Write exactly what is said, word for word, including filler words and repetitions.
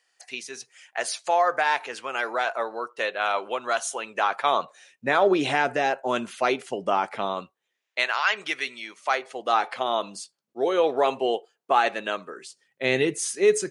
pieces as far back as when I re- or worked at uh, one wrestling dot com. Now we have that on Fightful dot com, and I'm giving you Fightful dot com's Royal Rumble by the numbers. And it's it's a